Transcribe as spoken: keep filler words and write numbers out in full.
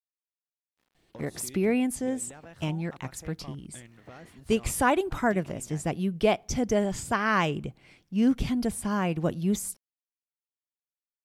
your experiences, and your expertise. The exciting part of this is that you get to decide. You can decide what you